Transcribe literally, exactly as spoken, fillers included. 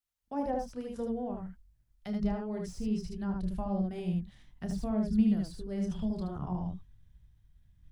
Why dost leave the war? And downward ceased he not to follow main, as far as Minos, who lays hold on all.